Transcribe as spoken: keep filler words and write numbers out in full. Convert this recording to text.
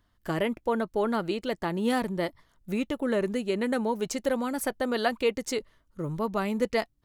Current போனப்போ நான் வீட்ல தனியா இருந்தேன். வீட்டுக்குள்ள இருந்து என்னென்னமோ விசித்திரமான சத்தம் எல்லாம் கேட்டுச்சு. ரொம்ப பயந்துட்டேன்.